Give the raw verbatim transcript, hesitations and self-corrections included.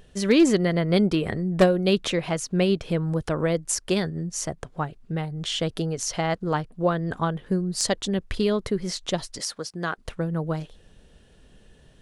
"His reason in an Indian, though nature has made him with a red skin," said the white man, shaking his head like one on whom such an appeal to his justice was not thrown away.